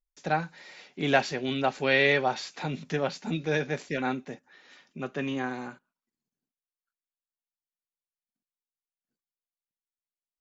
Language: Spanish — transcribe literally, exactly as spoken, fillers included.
y la segunda fue bastante, bastante decepcionante. No tenía...